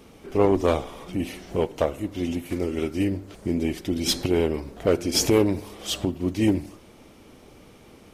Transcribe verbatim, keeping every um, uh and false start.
Prav, da jih ob taki priliki nagradim in da jih tudi sprejemem. Kajti s tem spodbudim